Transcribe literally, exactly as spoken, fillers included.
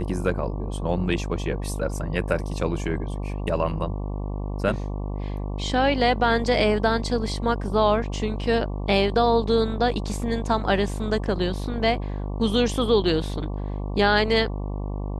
sekizde kalkıyorsun. onda işbaşı yap istersen. Yeter ki çalışıyor gözük. Yalandan. Sen? Şöyle, bence evden çalışmak zor. Çünkü evde olduğunda ikisinin tam arasında kalıyorsun ve huzursuz oluyorsun. Yani